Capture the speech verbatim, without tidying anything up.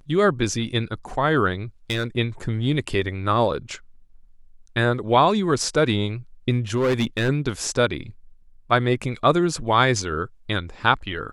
You are busy in acquiring and in communicating knowledge. And while you are studying, enjoy the end of study by making others wiser and happier.